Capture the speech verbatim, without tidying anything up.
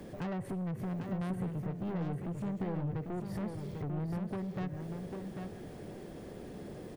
a la asignación más equitativa y eficiente de los recursos, teniendo en cuenta